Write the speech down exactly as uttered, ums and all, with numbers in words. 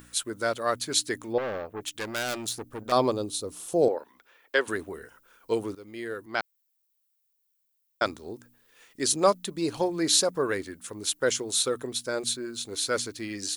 with that artistic law which demands the predominance of form everywhere over the mere matter handled, is not to be wholly separated from the special circumstances, necessities,